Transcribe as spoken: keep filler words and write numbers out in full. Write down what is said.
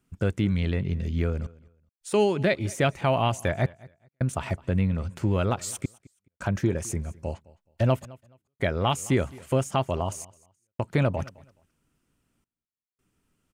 thirty million in a year. No? So that itself tells us that scams are happening no, to a large scale country like Singapore. And of course, last year, first half of last year, talking about